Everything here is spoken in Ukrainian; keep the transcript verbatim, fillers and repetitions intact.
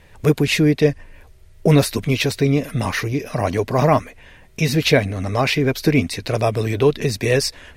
ви почуєте у наступній частині нашої радіопрограми. І, звичайно, на нашій веб-сторінці дабл ю дабл ю дабл ю крапка ес бі ес